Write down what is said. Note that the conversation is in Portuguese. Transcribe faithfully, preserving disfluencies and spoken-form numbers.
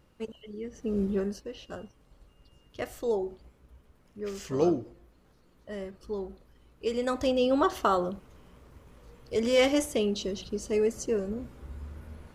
Entraria assim, de olhos fechados. Que é Flow. Já ouviu falar? Flow? É, Flow. Ele não tem nenhuma fala. Ele é recente, acho que saiu esse ano.